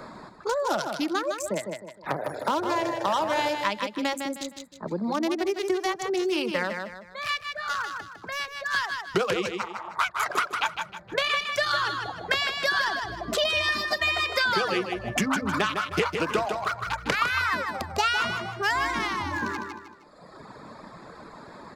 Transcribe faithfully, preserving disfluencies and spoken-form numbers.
Look, he likes it. All right, all right, I get the message. I wouldn't want anybody to do that to me either. Mad dog! Mad dog! Billy! Mad dog! Mad dog! Kill the mad dog! Billy, do not hit the dog! Ow! That hurts!